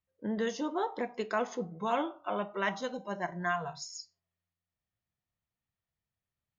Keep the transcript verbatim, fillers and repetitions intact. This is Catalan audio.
De jove practicà el futbol a la platja de Pedernales.